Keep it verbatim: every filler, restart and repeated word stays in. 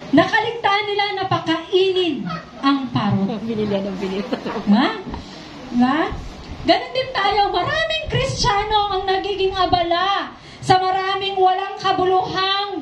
Nakaligtaan nila na pakainin ang parot. Binili ng binili. Ha? Ha? Ganon din tayo. Maraming Kristiyano ang nagiging abala sa maraming walang kabuluhang